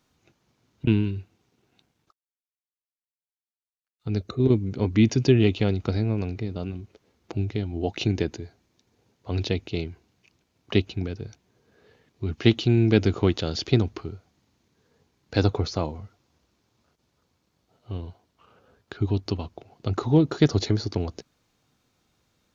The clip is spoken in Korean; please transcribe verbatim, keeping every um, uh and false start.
음. 아, 근데 그 어, 미드들 얘기하니까 생각난 게 나는 본 게 뭐 워킹 데드, 왕좌의 게임, 브레이킹 배드. 그 브레이킹 배드 그거 있잖아. 스핀오프. 베터콜 사울. 어. 그것도 봤고. 난 그거 그게 더 재밌었던 것 같아.